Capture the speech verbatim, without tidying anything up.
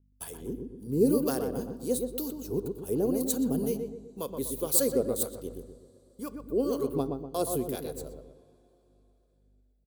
भाइले मेरो बारेमा यस्तो झुट फैलाउने छन् भन्ने म विश्वासै गर्न सक्दिनँ। यो पूर्ण रूपमा अस्वीकार्य छ।